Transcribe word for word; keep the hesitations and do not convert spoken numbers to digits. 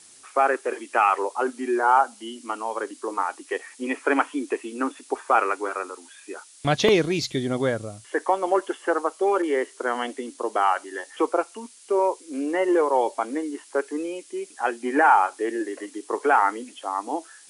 fare per evitarlo, al di là di manovre diplomatiche? In estrema sintesi, non si può fare la guerra alla Russia. Ma c'è il rischio di una guerra? Secondo molti osservatori è estremamente improbabile, soprattutto nell'Europa, negli Stati Uniti, al di là delle, dei, dei proclami, diciamo,